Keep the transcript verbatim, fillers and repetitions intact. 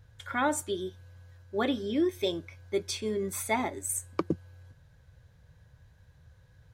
Crosby, what do you think the tune says?